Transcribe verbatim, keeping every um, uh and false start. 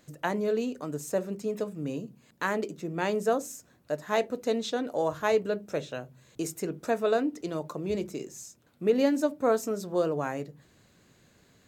annually on the seventeenth of May, and it reminds us that hypertension or high blood pressure is still prevalent in our communities. Millions of persons worldwide